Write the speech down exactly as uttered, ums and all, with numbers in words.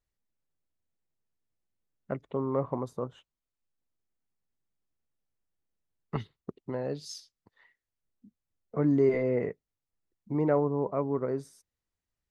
ألف وتمنمية وخمستاشر. ماشي. قول لي، مين أول أول رئيس